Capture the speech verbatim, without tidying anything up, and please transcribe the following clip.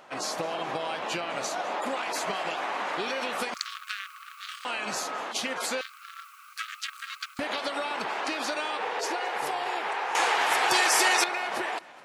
And stolen by Jonas. Great smother. Little thing. Lions chips it. Pick on the run. Gives it up. Slam forward. This is an epic.